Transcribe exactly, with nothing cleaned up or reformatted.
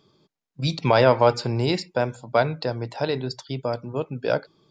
Wiedmeyer war zunächst beim Verband der Metallindustrie Baden-Württemberg